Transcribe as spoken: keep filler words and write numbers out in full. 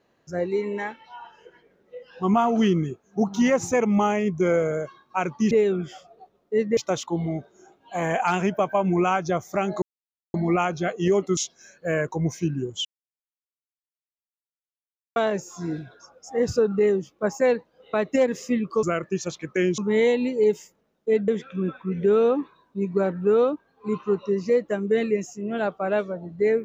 Zalina Mama Winnie, o que é ser mãe de artistas Deus. como eh, Henri Papa Mulaja, Franco Mulaja e outros eh, como filhos? Fácil, é só Deus. Para, ser, para ter filho como os artistas que tens. Ele é, é Deus que me cuidou, me guardou, me protegeu, também lhe ensinou a palavra de Deus.